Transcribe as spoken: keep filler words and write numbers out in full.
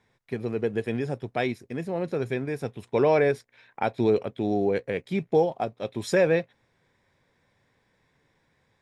que es donde defendías a tu país. En ese momento defendes a tus colores, a tu, a tu equipo, a, a tu sede.